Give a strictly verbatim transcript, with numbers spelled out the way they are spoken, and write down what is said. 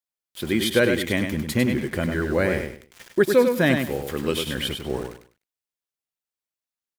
so these studies can continue to come your way. We're so thankful for listener support.